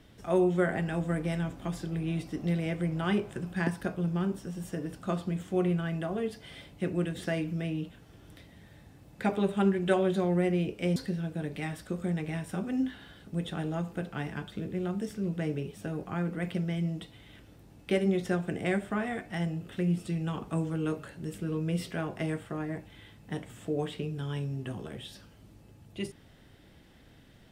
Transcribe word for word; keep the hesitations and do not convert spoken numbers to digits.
over and over again. I've possibly used it nearly every night for the past couple of months. As I said, it's cost me forty-nine dollars. It would have saved me a couple of hundred dollars already, because I've got a gas cooker and a gas oven, which I love, but I absolutely love this little baby. So I would recommend getting yourself an air fryer, and please do not overlook this little Mistral air fryer at forty-nine dollars. Just